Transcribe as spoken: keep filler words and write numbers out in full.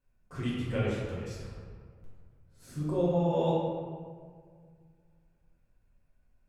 クリティカルヒットでした。すごー。